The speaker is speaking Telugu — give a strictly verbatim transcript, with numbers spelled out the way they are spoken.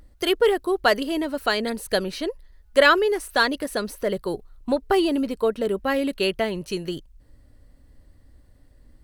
త్రిపురకు పదిహేనవ ఫైనాన్స్ కమిషన్, గ్రామీణ స్థానిక సంస్థలకు ముప్పై ఎనిమిది కోట్ల రూపాయలు కేటాయించింది.